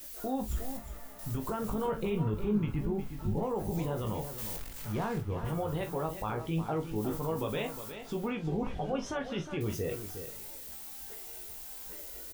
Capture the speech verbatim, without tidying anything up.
উফ, দোকানখনৰ এই নতুন নীতিটো বৰ অসুবিধাজনক। ইয়াৰ ৰধে মধে কৰা পাৰ্কিং আৰু প্ৰদূষণৰ বাবে চুবুৰীত বহুত সমস্যাৰ সৃষ্টি হৈছে।